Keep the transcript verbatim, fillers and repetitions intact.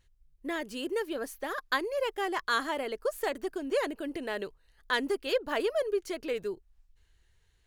నా జీర్ణ వ్యవస్థ అన్ని రకాల ఆహారాలకు సర్దుకుంది అనుకుంటున్నాను, అందుకే భయమనిపించట్లేదు.